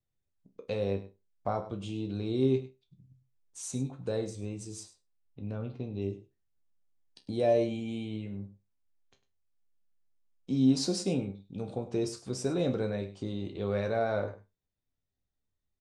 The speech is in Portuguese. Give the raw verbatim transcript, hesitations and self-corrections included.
É papo de ler cinco, dez vezes e não entender. E aí, e isso assim, num contexto que você lembra, né? Que eu era